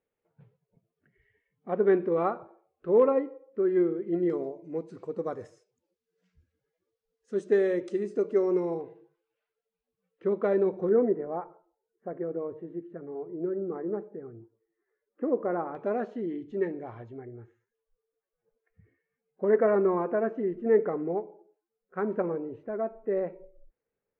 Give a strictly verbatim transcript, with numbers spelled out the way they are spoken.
アドベントは到来という意味を持つ言葉です。そしてキリスト教の教会の暦では、先ほど主事記者の祈りにもありましたように、今日から新しい一年が始まります。これからの新しい一年間も神様に従って